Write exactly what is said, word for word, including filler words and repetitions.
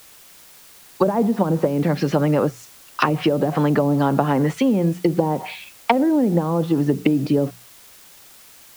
what I just want to say in terms of something that was, I feel, definitely going on behind the scenes is that everyone acknowledged it was a big deal